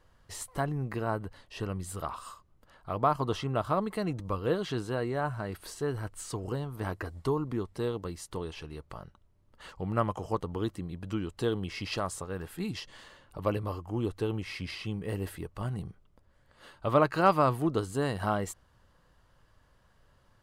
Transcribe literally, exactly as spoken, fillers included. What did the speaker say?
סטלינגרד של המזרח. ארבעה חודשים לאחר מכן התברר שזה היה ההפסד הצורם והגדול ביותר בהיסטוריה של יפן. אמנם הכוחות הבריטים איבדו יותר מ-שישה עשר אלף איש, אבל הם הרגו יותר מ-שישים אלף יפנים. אבל הקרב האבוד הזה,